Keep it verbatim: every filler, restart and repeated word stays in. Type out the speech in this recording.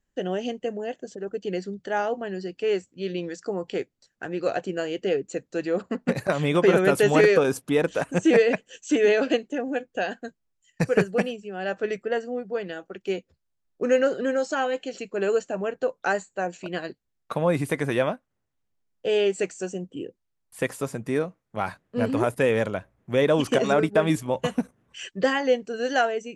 Usted no ve gente muerta, usted lo que tiene es un trauma, no sé qué es. Y el niño es como que, amigo, a ti nadie te ve, excepto yo. Amigo, pero estás Obviamente sí muerto, veo, despierta. sí ve, sí veo gente muerta, pero es buenísima, la película es muy buena porque uno no, uno no sabe que el psicólogo está muerto hasta el final. ¿Cómo dijiste que se llama? Eh, sexto sentido. ¿Sexto sentido? Va, me Ujú. antojaste de verla. Voy a ir a buscarla Es muy ahorita buena. mismo. Dale, entonces la ves y